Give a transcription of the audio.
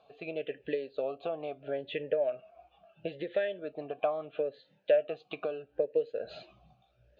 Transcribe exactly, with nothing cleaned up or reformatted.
designated place, also named Winchendon, is defined within the town for statistical purposes.